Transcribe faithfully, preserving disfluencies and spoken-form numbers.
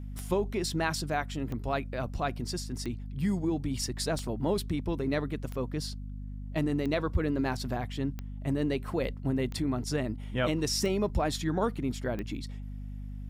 focus, massive action, and comply, apply consistency, you will be successful. Most people, they never get the focus, and then they never put in the massive action, and then they quit when they're two months in. Yep. And the same applies to your marketing strategies.